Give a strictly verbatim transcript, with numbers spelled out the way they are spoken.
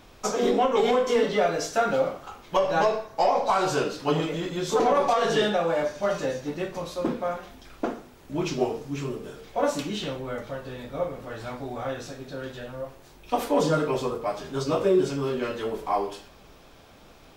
You want to hold T G as a standard. But, but all partisans, when you, you, you so all partisans that were appointed, did they consult the party? Which one? Which one of them? Other sedition were appointed in the government, for example, we hired a Secretary General. Of course, you have to consult the party. There's nothing in the Secretary General without